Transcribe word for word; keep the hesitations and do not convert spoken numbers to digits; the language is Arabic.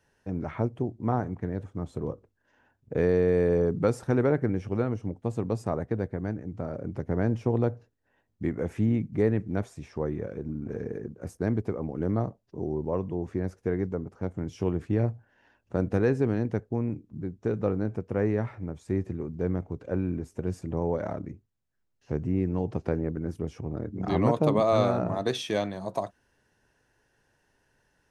لحالته مع امكانياته في نفس الوقت. آه، بس خلي بالك ان شغلنا مش مقتصر بس على كده، كمان انت انت كمان شغلك بيبقى فيه جانب نفسي شوية. ال- الاسنان بتبقى مؤلمة، وبرضه في ناس كتيرة جدا بتخاف من الشغل فيها. فانت لازم ان انت تكون بتقدر ان انت تريح نفسية اللي قدامك وتقلل الاسترس اللي هو واقع عليه. فدي نقطة تانية بالنسبة لشغلنا دي نقطة عامة. بقى، انا معلش يعني أقطعك.